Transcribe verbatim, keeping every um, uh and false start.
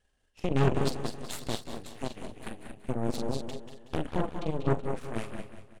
She noticed Stephen's headache and irresolute, and hoped he would refrain.